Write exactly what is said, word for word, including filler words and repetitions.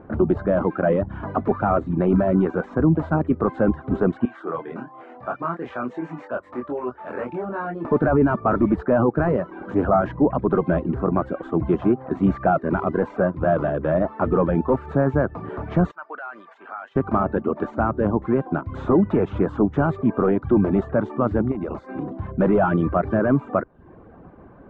Pardubického kraje a pochází nejméně ze sedmdesát procent tuzemských surovin, pak máte šanci získat titul Regionální potravina Pardubického kraje. Přihlášku a podrobné informace o soutěži získáte na adrese w w w tečka agrovenkov tečka c z. Čas na podání přihlášek máte do desátého května. Soutěž je součástí projektu Ministerstva zemědělství. Mediálním partnerem v par-